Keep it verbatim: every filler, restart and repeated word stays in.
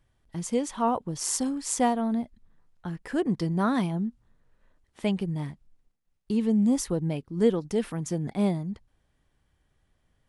As his heart was so set on it, I couldn't deny him, thinking that even this would make little difference in the end.